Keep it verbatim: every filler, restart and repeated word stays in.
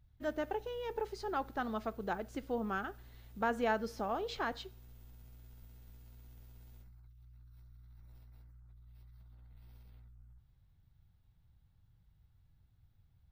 Até para quem é profissional que está numa faculdade, se formar, baseado só em chat.